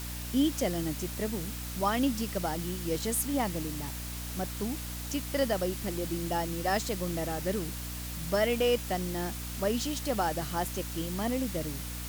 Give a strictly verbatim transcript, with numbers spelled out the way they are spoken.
ಈ ಚಲನಚಿತ್ರವು ವಾಣಿಜ್ಯಿಕವಾಗಿ ಯಶಸ್ವಿಯಾಗಲಿಲ್ಲ ಮತ್ತು ಚಿತ್ರದ ವೈಫಲ್ಯದಿಂದ ನಿರಾಶೆಗೊಂಡರಾದರೂ ಬರ್ಡೆ ತನ್ನ ವೈಶಿಷ್ಟ್ಯವಾದ ಹಾಸ್ಯಕ್ಕೆ ಮರಳಿದರು.